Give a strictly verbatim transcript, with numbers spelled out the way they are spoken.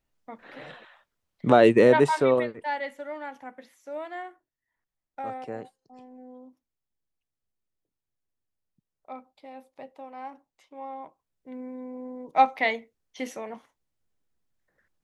Ok. Vai, eh, Ora fammi adesso... pensare solo un'altra persona. Ok. Uh, ok, aspetta un attimo. Mm, ok, ci sono.